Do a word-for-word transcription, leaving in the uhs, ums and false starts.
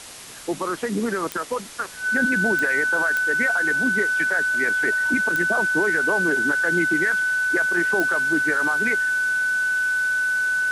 У парушэнні выдала праходца ён не будзе агітаваць сябе, але будзе чытаць вершы. І прачытаў свой вядомы знакаміты верш «Я прыйшоў, каб вы перамаглі».